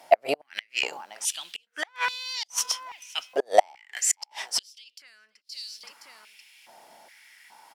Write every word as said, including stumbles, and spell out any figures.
every one of you. It's going to be a blast. A blast. So stay tuned. Stay tuned.